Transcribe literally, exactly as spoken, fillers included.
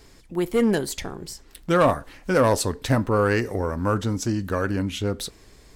within those terms. There are. And there are also temporary or emergency guardianships.